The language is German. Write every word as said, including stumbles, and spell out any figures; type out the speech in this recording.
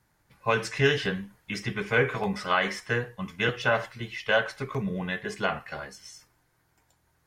Holzkirchen ist die bevölkerungsreichste und wirtschaftlich stärkste Kommune des Landkreises.